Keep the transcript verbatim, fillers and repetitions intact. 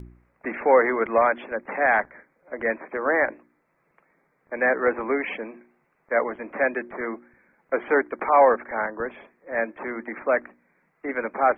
before he would launch an attack against Iran. And that resolution that was intended to assert the power of Congress and to deflect even a